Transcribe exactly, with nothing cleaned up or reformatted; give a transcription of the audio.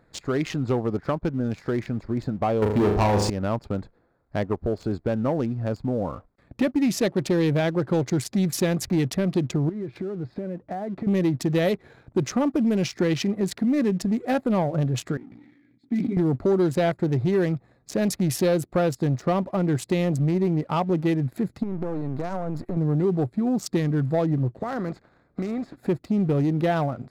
Frustrations over the Trump administration's recent biofuel policy announcement. AgriPulse's Ben Nulle has more. Deputy Secretary of Agriculture Steve Sansky attempted to reassure the Senate Ag Committee today the Trump administration is committed to the ethanol industry. Speaking to reporters after the hearing, Sansky says President Trump understands meeting the obligated fifteen billion gallons in the Renewable Fuel Standard volume requirements means fifteen billion gallons.